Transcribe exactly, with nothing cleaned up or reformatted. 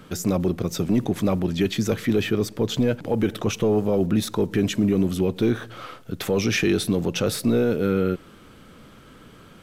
Jest nabór pracowników, nabór dzieci za chwilę się rozpocznie. Obiekt kosztował blisko pięć milionów złotych. Tworzy się, jest nowoczesny.